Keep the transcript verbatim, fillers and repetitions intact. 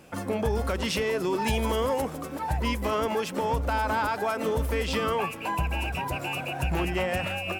Com boca de gelo, limão, e vamos botar água no feijão. Mulher,